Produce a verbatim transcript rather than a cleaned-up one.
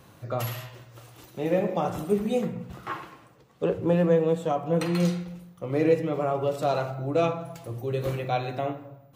मेरे बैग में पाँच रुपये भी हैं और मेरे बैग में शार्पनर भी है और मेरे इसमें भरा हुआ सारा कूड़ा, तो कूड़े को भी निकाल लेता हूँ।